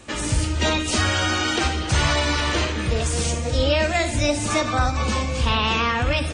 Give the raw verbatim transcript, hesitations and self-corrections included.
This irresistible Paris